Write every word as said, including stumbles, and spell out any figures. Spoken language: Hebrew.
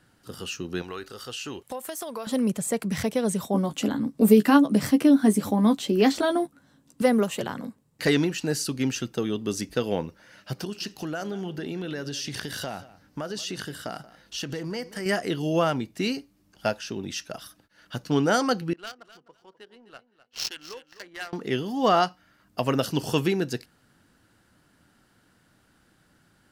התרחשו והם לא התרחשו. פרופסור גושן מתעסק בחקר הזיכרונות שלנו, ובעיקר בחקר הזיכרונות שיש לנו והם לא שלנו. קיימים שני סוגים של טעויות בזיכרון. הטעות שכולנו מודעים אליה זה שכחה. מה זה שכחה? שבאמת היה אירוע אמיתי, רק שהוא נשכח. התמונה המקבילה אנחנו פחות ערים לה, שלא קיים אירוע, אבל אנחנו חווים את זה.